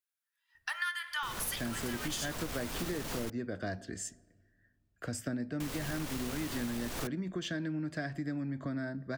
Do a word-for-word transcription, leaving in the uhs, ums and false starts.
چند سال پیش حتی وکیل اتحادیه به قتل رسید. کاستاندا میگه هم گروه‌های جنایتکاری میکشنمون و تهدیدمون میکنن و